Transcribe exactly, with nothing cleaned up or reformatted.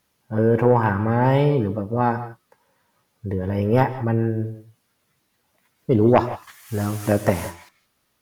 เออโทรหาไหมหรือแบบว่าหรืออะไรเงี้ยมันไม่รู้ว่ะแล้วแล้วแต่